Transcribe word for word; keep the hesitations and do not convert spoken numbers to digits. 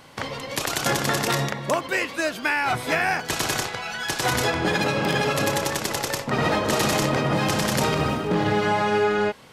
What business, Mouse, yeah?